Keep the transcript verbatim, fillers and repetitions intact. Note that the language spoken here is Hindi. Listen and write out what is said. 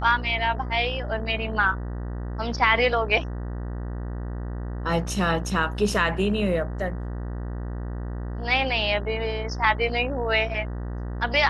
पापा, मेरा भाई और मेरी माँ, हम चार ही लोग हैं। अच्छा अच्छा, आपकी शादी नहीं हुई अब तक? नहीं नहीं, अभी शादी नहीं हुए हैं। अभी